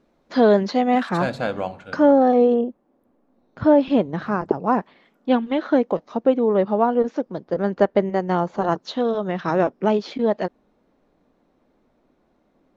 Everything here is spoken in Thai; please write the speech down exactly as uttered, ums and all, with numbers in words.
เทิร์นใช่ไหมคะใช่ใช่ wrong เค turn ยเคยเห็นนะคะแต่ว่ายังไม่เคยกดเข้าไปดูเลยเพราะว่ารู้สึกเหมือนจะมันจะเป็นแนวสลัชเชอร์ไหมคะแบบไล่เชือด